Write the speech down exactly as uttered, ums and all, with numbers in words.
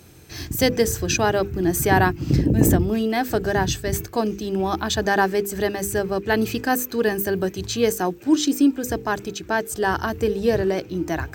Se desfășoară până seara, însă mâine Făgăraș Fest continuă, așadar aveți vreme să vă planificați ture în sălbăticie sau pur și simplu să participați la atelierele Interact.